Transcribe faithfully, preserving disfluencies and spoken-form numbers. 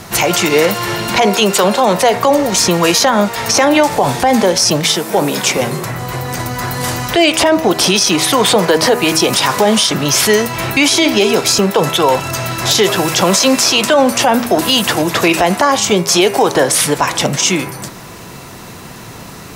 裁决判定总统在公务行为上享有广泛的刑事豁免权。对川普提起诉讼的特别检察官史密斯，于是也有新动作，试图重新启动川普意图推翻大选结果的司法程序。